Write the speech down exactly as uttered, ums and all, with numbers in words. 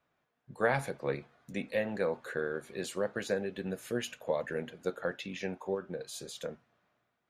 Graphically, the Engel curve is represented in the first quadrant of the Cartesian coordinate system.